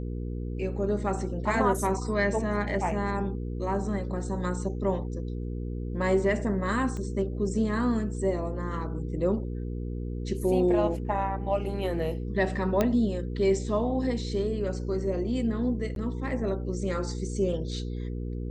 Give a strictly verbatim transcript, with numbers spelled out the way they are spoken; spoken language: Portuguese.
Eu, quando eu faço aqui em A casa, eu massa, faço como essa, você faz? essa lasanha com essa massa pronta. Mas essa massa, você tem que cozinhar antes ela na água, entendeu? Sim, pra ela Tipo, ficar molinha, né? pra ficar molinha. Porque só o recheio, as coisas ali, não, de- não faz ela cozinhar o suficiente.